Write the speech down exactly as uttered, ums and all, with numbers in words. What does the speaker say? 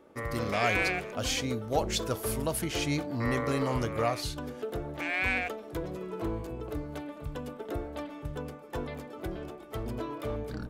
delight as she watched the fluffy sheep nibbling on the grass.